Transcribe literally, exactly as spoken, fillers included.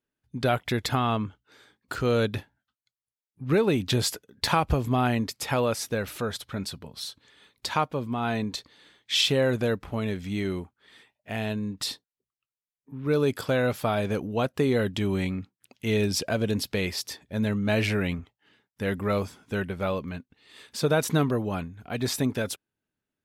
Doctor Tom could really just top of mind tell us their first principles, top of mind share their point of view, and really clarify that what they are doing is evidence-based and they're measuring their growth, their development. So that's number one. I just think that's